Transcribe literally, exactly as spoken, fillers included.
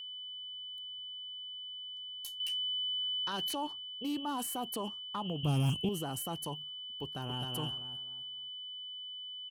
Atọ n'ime asatọ amụbara ụzọ asatọ pụtara atọ.